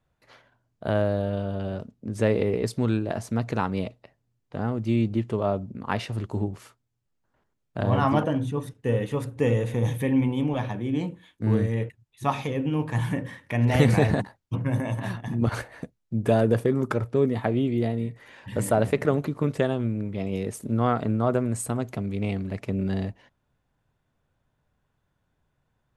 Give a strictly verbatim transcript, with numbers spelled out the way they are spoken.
آه زي اسمه الاسماك العمياء. تمام، ودي دي بتبقى عايشه في الكهوف. هو آه انا دي. عامه شفت شفت في فيلم نيمو يا حبيبي، مم. وصحي ابنه كان كان نايم عادي. ما- ده ده فيلم كرتوني يا حبيبي يعني. بس على فكرة ممكن يكون فعلا يعني النوع النوع ده من السمك كان بينام، لكن